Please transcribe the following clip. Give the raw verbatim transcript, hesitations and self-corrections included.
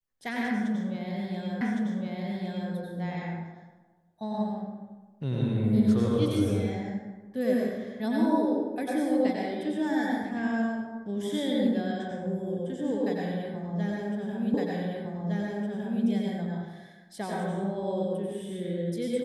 家庭成员也要家庭成员也要存在。哦，嗯，你说的很对。之前对，然后而且我感觉，就算它不是你的宠物，就是我感觉你可能在路上遇，感觉你可能在路上遇见的，小时候就是接